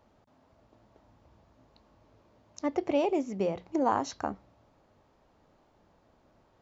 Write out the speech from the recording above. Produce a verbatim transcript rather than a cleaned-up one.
а ты прелесть сбер милашка